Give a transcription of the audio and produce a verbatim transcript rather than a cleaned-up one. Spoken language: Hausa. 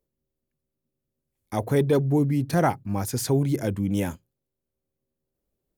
Akwai dabbobi tara masu sauri a duniya.